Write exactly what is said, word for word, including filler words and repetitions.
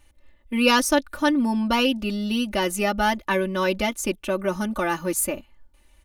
ৰিয়াসতখন মুম্বাই, দিল্লী, গাজিয়াবাদ আৰু নয়ডাত চিত্ৰগ্ৰহণ কৰা হৈছে।